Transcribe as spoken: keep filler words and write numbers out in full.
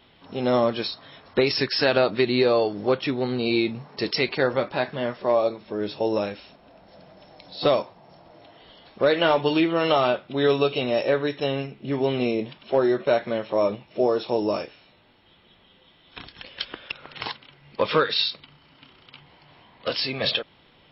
you know, just basic setup video, what you will need to take care of a Pac-Man frog for his whole life. So, right now, believe it or not, we are looking at everything you will need for your Pac-Man frog for his whole life. But first, let's see Mister